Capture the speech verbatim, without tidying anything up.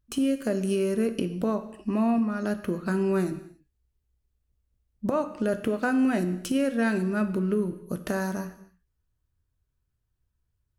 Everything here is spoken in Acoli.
tye ka lyere i bok mo ma latuke angwen. Bok latuke angwen tye rangi ma bulu otara.